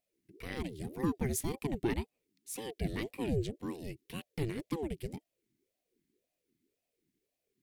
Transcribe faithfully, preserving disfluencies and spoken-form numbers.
Car எவ்வளவு பழசா இருக்குன்னு பாரு. சீட்டெல்லாம் கிழிஞ்சு போய் கெட்ட நாத்தம் அடிக்குது.